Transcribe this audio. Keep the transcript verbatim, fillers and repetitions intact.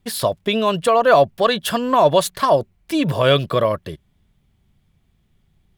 ଏ shopping ଅଞ୍ଚଳରେ ଅପରିଚ୍ଛନ୍ନ ଅବସ୍ଥା ଅତି ଭୟଙ୍କର ଅଟେ।